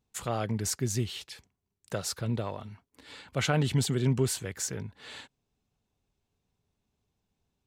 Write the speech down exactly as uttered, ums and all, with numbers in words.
Fragendes Gesicht. Das kann dauern. Wahrscheinlich müssen wir den Bus wechseln.